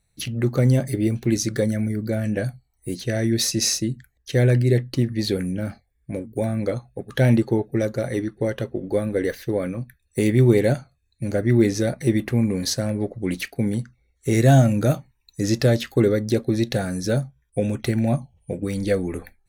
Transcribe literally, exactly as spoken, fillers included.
Kiddukanya eby'empuliziganya mu Uganda ekya U C C kyalagira ttiivi zonna mu ggwanga okutandika okulaga ebikwata ku ggwanga lyaffe wano ebiwera nga biweza ebitundu nsanvu ku buli kikumi era nga ezitaakikole bajja kuzitanza omutemwa ogw'enjawulo.